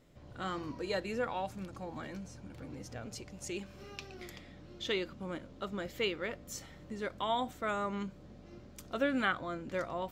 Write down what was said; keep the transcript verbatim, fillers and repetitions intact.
Um, but yeah, these are all from the coal mines. I'm gonna bring these down so you can see. Show you a couple of my, of my favorites. These are all from, other than that one, they're all